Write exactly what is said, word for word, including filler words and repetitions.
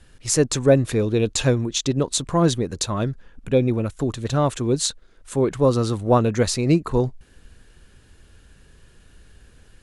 He said to Renfield in a tone which did not surprise me at the time, but only when I thought of it afterwards, for it was as of one addressing an equal,